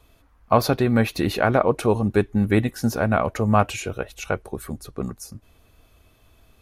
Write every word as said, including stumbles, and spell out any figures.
Außerdem möchte ich alle Autoren bitten, wenigstens eine automatische Rechtschreibprüfung zu benutzen.